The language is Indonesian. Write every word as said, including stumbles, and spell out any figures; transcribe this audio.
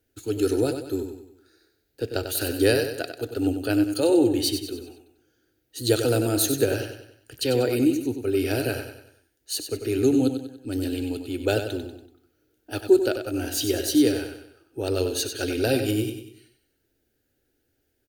Sekujur waktu, tetap saja tak kutemukan kau di situ. Sejak lama sudah, kecewa ini kupelihara, seperti lumut menyelimuti batu. Aku tak pernah sia-sia, walau sekali lagi